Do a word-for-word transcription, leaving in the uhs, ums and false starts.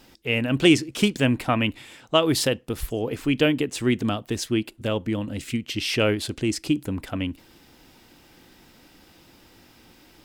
in. And please keep them coming. Like we said before, if we don't get to read them out this week, they'll be on a future show. So please keep them coming.